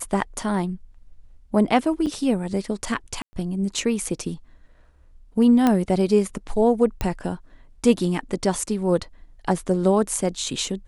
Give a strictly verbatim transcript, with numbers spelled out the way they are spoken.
At that time, whenever we hear a little tap-tapping in the Tree City, we know that it is the poor woodpecker digging at the dusty wood, as the Lord said she should